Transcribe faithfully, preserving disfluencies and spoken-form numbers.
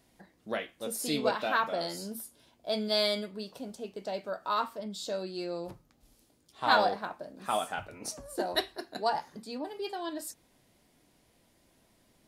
Right. Let's to see, see what, what that happens. Does. And then we can take the diaper off and show you how, how it happens. How it happens. So, what do you want to be the one to...